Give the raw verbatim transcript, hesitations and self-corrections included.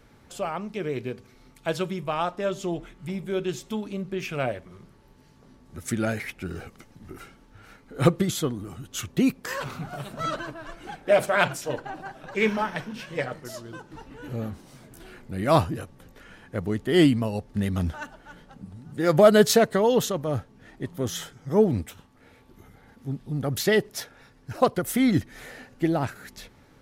so angeredet. Also wie war der so? Wie würdest du ihn beschreiben? Vielleicht äh, ein bisschen zu dick. Der Franzl, immer ein Scherz. Äh, naja, er, er wollte eh immer abnehmen. Er war nicht sehr groß, aber etwas rund. Und, und am Set hat er viel gelacht.